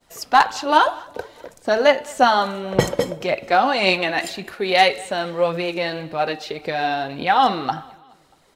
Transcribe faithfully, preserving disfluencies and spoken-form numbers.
spatula. So let's um, get going and actually create some raw vegan butter chicken. Yum!